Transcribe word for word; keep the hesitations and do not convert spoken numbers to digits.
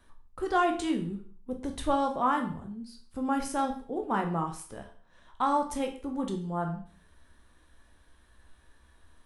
Could I do with the twelve iron ones for myself or my master? I'll take the wooden one.